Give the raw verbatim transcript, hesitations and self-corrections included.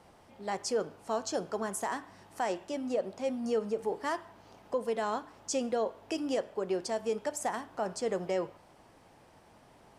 là trưởng, phó trưởng công an xã phải kiêm nhiệm thêm nhiều nhiệm vụ khác. Cùng với đó, trình độ, kinh nghiệm của điều tra viên cấp xã còn chưa đồng đều.